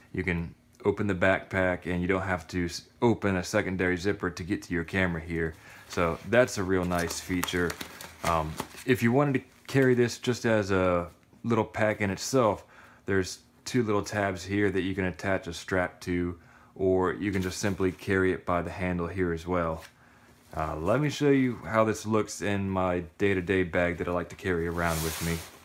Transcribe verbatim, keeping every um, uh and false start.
You can open the backpack and you don't have to open a secondary zipper to get to your camera here. So that's a real nice feature. Um, if you wanted to carry this just as a little pack in itself, there's two little tabs here that you can attach a strap to, or you can just simply carry it by the handle here as well. Uh, let me show you how this looks in my day-to-day bag that I like to carry around with me.